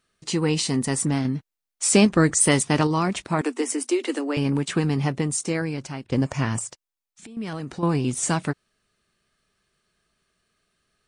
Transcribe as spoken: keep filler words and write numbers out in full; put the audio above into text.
situations as men. Sandberg says that a large part of this is due to the way in which women have been stereotyped in the past. Female employees suffer